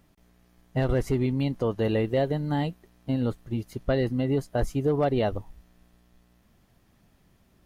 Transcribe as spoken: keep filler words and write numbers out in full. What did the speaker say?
El recibimiento de la idea de Knight en los principales medios ha sido variado.